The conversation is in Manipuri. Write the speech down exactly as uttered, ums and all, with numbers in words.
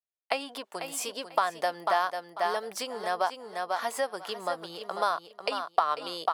ꯑꯩꯒꯤ ꯄꯨꯟꯁꯤꯒꯤ ꯄꯥꯟꯗꯝꯗ ꯂꯝꯖꯤꯡꯅꯕ ꯊꯥꯖꯕꯒꯤ ꯃꯃꯤ ꯑꯃ ꯑꯩ ꯄꯥꯝꯃꯤ꯫